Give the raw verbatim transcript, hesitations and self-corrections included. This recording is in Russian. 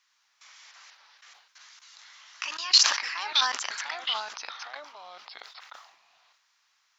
Конечно, какая молодец.